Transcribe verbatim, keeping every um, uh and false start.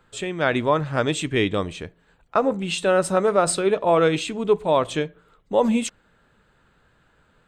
چه این مریوان همه چی پیدا میشه، اما بیشتر از همه وسایل آرایشی بود و پارچه. مام هیچ